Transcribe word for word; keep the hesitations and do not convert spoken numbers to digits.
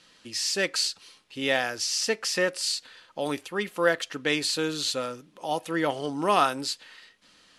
six. He has six hits, only three for extra bases, uh, all three are home runs.